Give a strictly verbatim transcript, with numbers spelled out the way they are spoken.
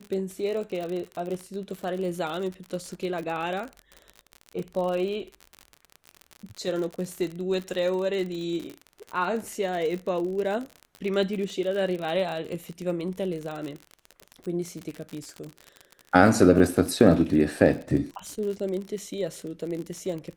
pensiero che ave- avresti dovuto fare l'esame piuttosto che la gara e poi c'erano queste due o tre ore di ansia e paura prima di riuscire ad arrivare a- effettivamente all'esame. Quindi sì, ti capisco. Ansia da prestazione a tutti gli effetti. Assolutamente sì, assolutamente sì, anche